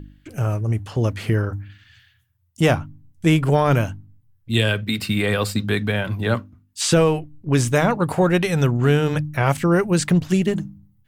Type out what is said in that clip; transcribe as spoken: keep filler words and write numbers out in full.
Uh, let me pull up here. Yeah, the Iguana. Yeah, B T A L C Big Band. Yep. So was that recorded in the room after it was completed?